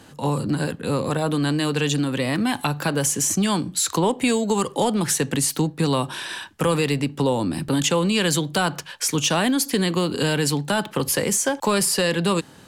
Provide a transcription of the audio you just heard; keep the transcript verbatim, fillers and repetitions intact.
o, o radu na neodređeno vrijeme, a kada se s njom sklopio ugovor, odmah se pristupilo provjeri diplome. Znači ovo nije rezultat slučajnosti, nego rezultat procesa koje se redovito